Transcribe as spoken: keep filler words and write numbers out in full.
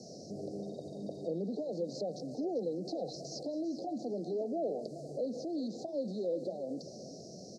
Only because of such grueling tests can we confidently award a free five-year guarantee.